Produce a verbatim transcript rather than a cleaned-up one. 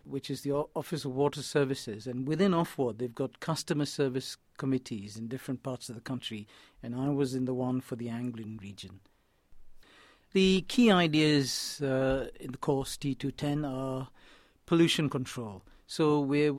which is the Office of Water Services. And within Ofwat, they've got customer service committees in different parts of the country. And I was in the one for the Anglian region. The key ideas uh, in the course T two ten are pollution control. So we're